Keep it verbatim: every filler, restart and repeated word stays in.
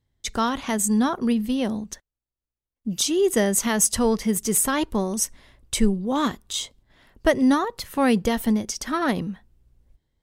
which God has not revealed. Jesus has told his disciples to watch, but not for a definite time.